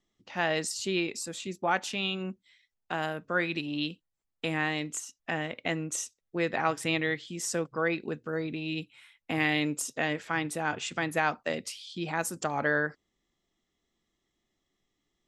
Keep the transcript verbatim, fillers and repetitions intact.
because she, so she's watching uh, Brady and, uh, and with Alexander, he's so great with Brady, and uh, finds out, she finds out that he has a daughter.